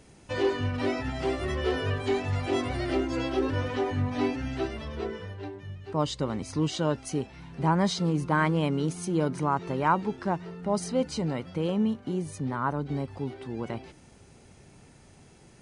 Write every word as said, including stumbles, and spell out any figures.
Poštovani slušaoci, današnje izdanje emisije Od Zlata jabuka posvećeno je temi iz narodne kulture.